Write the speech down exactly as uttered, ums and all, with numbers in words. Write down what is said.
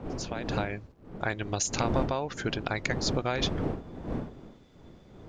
zwei Teilen, einem Mastaba-Bau für den Eingangsbereich